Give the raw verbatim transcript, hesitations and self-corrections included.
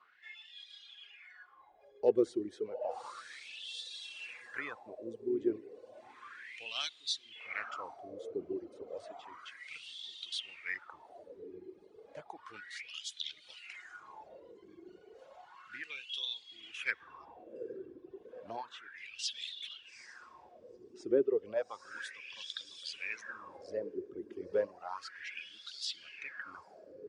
Obasuli su me prijatno uzbuđen. Polako sam ukoračao tu uskom ulicu, osjećajući prvi put u svom veku tako puno slasti života. Bilo je to u februaru. Noć je bila svetla. S vedrog neba gusto protkanog zvezdama, zemlju prikrivenu raskošnim ukrasima tek na